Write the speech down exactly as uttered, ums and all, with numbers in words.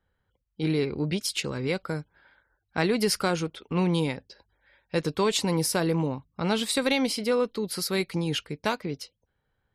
или убить человека. А люди скажут: ну нет, это точно не Салли Мо. Она же все время сидела тут со своей книжкой, так ведь?